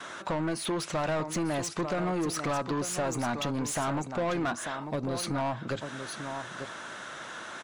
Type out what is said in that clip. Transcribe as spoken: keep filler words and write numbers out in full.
kome su stvaraoci nesputano i u skladu sa značenjem samog pojma, odnosno